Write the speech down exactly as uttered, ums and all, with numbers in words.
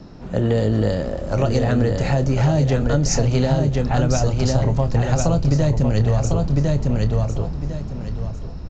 الرأي العام الاتحادي هاجم أمس الهلال على بعض التصرفات اللي حصلت بداية من إدواردو.